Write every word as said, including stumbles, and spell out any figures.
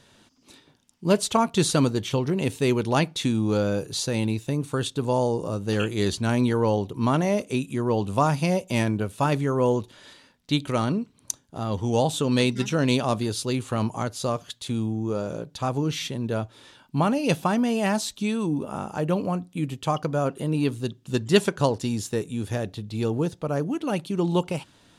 Let's talk to some of the children if they would like to uh, say anything. First of all, uh, there is nine-year-old Mane, eight-year-old Vahe, and a five-year-old Dikran, uh, who also made the journey, obviously, from Artsakh to uh, Tavush. And uh, Mane, if I may ask you, uh, I don't want you to talk about any of the, the difficulties that you've had to deal with, but I would like you to look ahead.